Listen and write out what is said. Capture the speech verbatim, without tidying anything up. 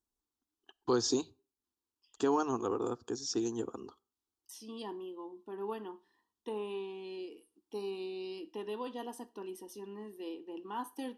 Pues sí, qué bueno, la verdad, que se siguen llevando. Sí, amigo, pero bueno, te, te, te debo ya las actualizaciones de, del máster.